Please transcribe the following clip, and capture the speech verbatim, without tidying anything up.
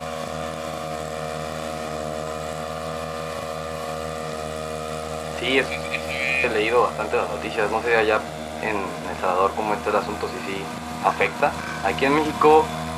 Sí, es, he leído bastante las noticias, no sé allá en El Salvador cómo está el asunto, si sí afecta. Aquí en México